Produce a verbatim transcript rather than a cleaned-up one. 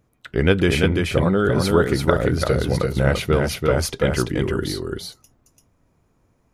In addition, In addition Garner, Garner is recognized, is recognized as one of Nashville's, Nashville's best, best interviewers. interviewers.